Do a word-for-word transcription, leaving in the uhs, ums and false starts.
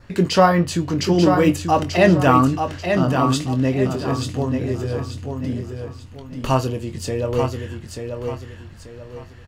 You can try to control the weight up and down, up and down. Obviously, negative is as important as positive. You could say that way. Positive, you could say that way.